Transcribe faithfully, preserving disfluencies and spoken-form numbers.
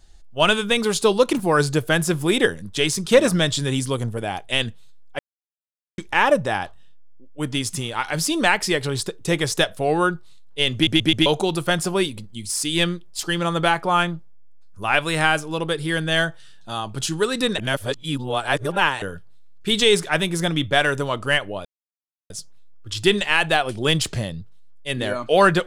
One of the things we're still looking for is a defensive leader. Jason Kidd has mentioned that he's looking for that. And I added that with these teams. I've seen Maxey actually st- take a step forward in be, be, be vocal defensively. You can, you see him screaming on the back line. Lively has a little bit here and there, uh, but you really didn't have I feel that. P J is, I think, is going to be better than what Grant was, but you didn't add that like linchpin in there, yeah. or a,